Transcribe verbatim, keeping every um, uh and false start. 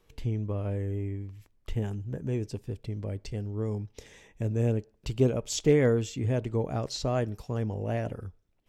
fifteen by ten, maybe it's a fifteen by ten room. And then to get upstairs, you had to go outside and climb a ladder.